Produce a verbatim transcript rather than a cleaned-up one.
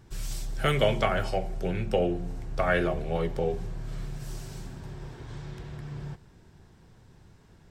香港大學本部大樓外部